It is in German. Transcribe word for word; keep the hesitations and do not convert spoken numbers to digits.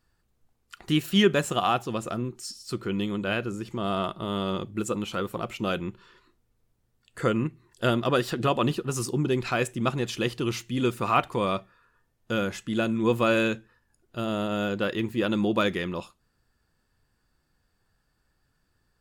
die viel bessere Art, sowas anzukündigen. Und da hätte sich mal äh, Blizzard eine Scheibe von abschneiden können. Ähm, aber ich glaube auch nicht, dass es unbedingt heißt, die machen jetzt schlechtere Spiele für Hardcore-Spieler, äh, nur weil äh, da irgendwie an einem Mobile-Game noch